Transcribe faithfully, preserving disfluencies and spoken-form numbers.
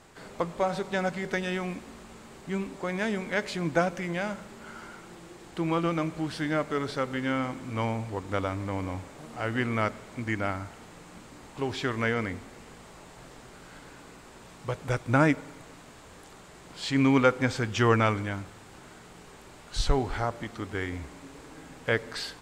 Pagpasok niya, nakita niya yung, yung, kanya, yung ex, yung dati niya. Tumalon ang puso niya, pero sabi niya, no, wag na lang, no, no. I will not, hindi na. Closure na yun eh. But that night, sinulat niya sa journal niya, so happy today, ex,